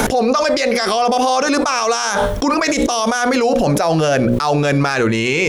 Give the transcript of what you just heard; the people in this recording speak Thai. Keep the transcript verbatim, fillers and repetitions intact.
ผมต้องไปเปลี่ยนกับครปภด้วยหรือเปล่าล่ะคุณก็ไปติดต่อมาไม่รู้ผมจะเอาเงินเอาเงินมาเดี๋ยวนี้